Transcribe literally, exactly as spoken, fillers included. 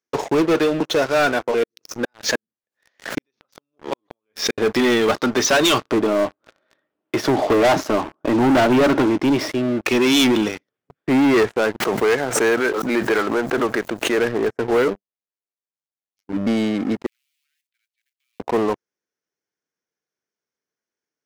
jugué, pero tengo muchas ganas, porque nada, ya se tiene bastantes años, pero es un juegazo. En un abierto que tiene es increíble. Sí, exacto. Puedes hacer literalmente lo que tú quieras en este juego. Y, y te... con lo